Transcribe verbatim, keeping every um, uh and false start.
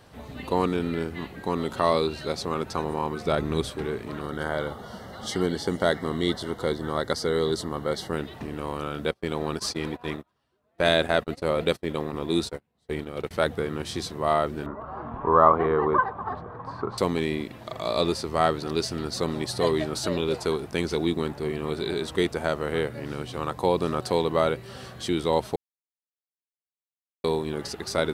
Going into going to college, that's around the time my mom was diagnosed with it, you know, and it had a tremendous impact on me just because, you know, like I said earlier, this is my best friend, you know, and I definitely don't want to see anything bad happen to her. I definitely don't want to lose her. So, you know, the fact that, you know, she survived and we're out here with so many other survivors and listening to so many stories, you know, similar to the things that we went through, you know, it's, it's great to have her here, you know. So when I called her and I told her about it, she was all for it. So, you know, excited